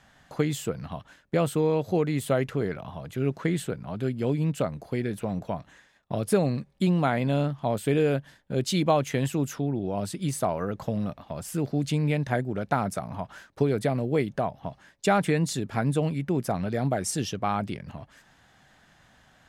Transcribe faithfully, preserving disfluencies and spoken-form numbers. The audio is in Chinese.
亏损哈，不要说获利衰退了哈，就是亏损哦，就由盈转亏的状况哦。这种阴霾呢，好，随着呃季报全数出炉啊，是一扫而空了哈。似乎今天台股的大涨哈，颇有这样的味道哈。加权指盘中一度涨了两百四十八点哈。